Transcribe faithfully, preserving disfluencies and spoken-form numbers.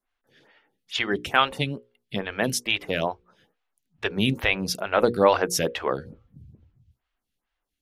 she recounting in immense detail the mean things another girl had said to her.